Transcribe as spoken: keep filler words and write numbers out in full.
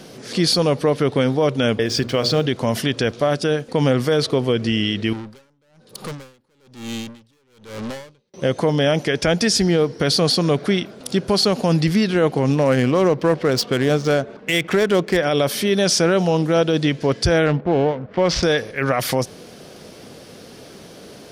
che sono proprio coinvolti nelle situazioni di conflitto e pace, come il vescovo di, di Uganda, come quello di Nigeria del Nord, e come anche tantissime persone sono qui che possono condividere con noi le loro proprie esperienze, e credo che alla fine saremo in grado di poter un po' forse rafforzare